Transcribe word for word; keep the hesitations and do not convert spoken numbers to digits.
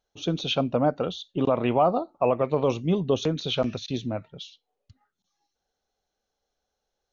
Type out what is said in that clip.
dos-cents seixanta metres i l'arribada a la cota dos mil dos-cents seixanta-sis metres.